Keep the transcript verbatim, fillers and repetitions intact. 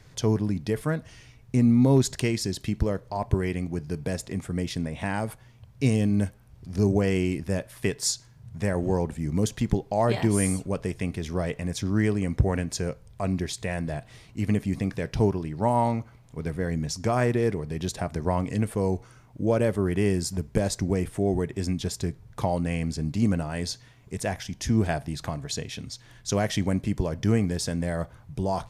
totally different. In most cases, people are operating with the best information they have in the way that fits their worldview. Most people are yes. doing what they think is right, and it's really important to understand that. Even if you think they're totally wrong, or they're very misguided, or they just have the wrong info, whatever it is, the best way forward isn't just to call names and demonize. It's actually to have these conversations. So actually when people are doing this and they're block